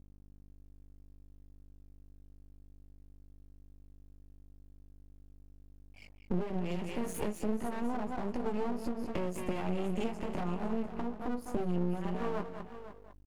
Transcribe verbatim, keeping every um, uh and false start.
Bueno, mira, es que es, es un trabajo bastante curioso. Este, hay días que trabajo muy poco, sin embargo,